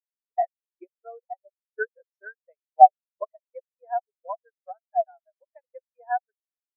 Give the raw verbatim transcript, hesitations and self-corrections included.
And gift mode, and then search absurd things like, what kind of gifts do you have with Walter's front side on them? What kind of gifts do you have with